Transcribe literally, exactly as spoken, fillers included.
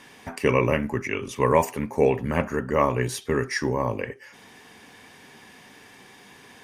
vernacular languages were often called madrigali spirituali.